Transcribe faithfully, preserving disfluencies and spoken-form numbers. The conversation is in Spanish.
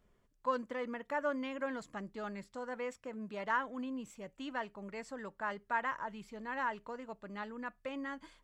contra el mercado negro en los panteones, toda vez que enviará una iniciativa al Congreso local para adicionar al Código Penal una pena